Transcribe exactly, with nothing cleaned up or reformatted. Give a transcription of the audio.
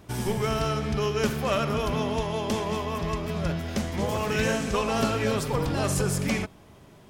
Jugando de farol, muriendo labios por las esquinas.